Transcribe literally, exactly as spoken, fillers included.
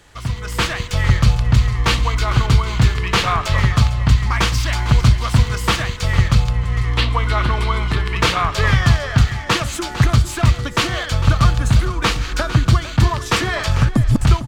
Guess who comes out the camp? The undisputed heavyweight box champ.